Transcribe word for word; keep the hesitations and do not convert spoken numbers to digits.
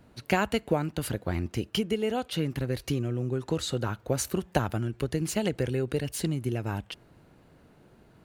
Cate quanto frequenti, che delle rocce in travertino lungo il corso d'acqua sfruttavano il potenziale per le operazioni di lavaggio.